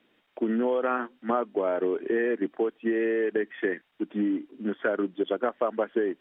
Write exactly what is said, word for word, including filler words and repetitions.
kunyora magwaro eripoti yeelection kuti musarudzo zvakafamba sei.